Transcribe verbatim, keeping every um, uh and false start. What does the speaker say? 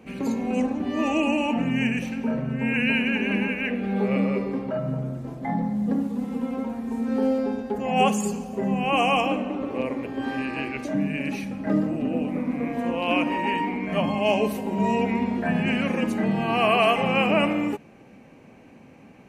Auf